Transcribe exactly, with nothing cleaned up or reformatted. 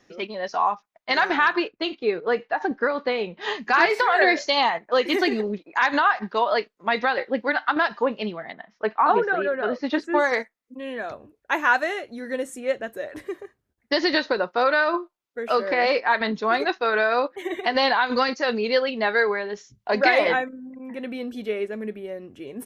taking this off. And yeah. I'm happy. Thank you. Like, that's a girl thing. Guys For don't sure. understand. Like, it's like, I'm not go like my brother, like we're not, I'm not going anywhere in this. Like, obviously, oh, no, no, no. this is just this for. Is... No, no, no. I have it. You're going to see it. That's it. This is just for the photo. For sure. Okay. I'm enjoying the photo. And then I'm going to immediately never wear this again. Right. I'm going to be in P Js. I'm going to be in jeans.